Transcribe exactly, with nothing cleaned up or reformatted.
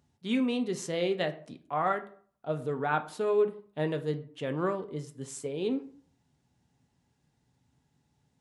Do you mean to say that the art of the rhapsode and of the general is the same?